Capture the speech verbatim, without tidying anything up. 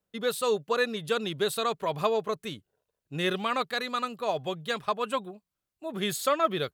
ପରିବେଶ ଉପରେ ନିଜ ନିବେଶର ପ୍ରଭାବ ପ୍ରତି ନିର୍ମାଣକାରୀମାନଙ୍କ ଅବଜ୍ଞା ଭାବ ଯୋଗୁଁ ମୁଁ ଭୀଷଣ ବିରକ୍ତ।